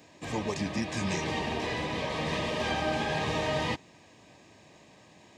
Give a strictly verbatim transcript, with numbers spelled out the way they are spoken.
for what you did to me.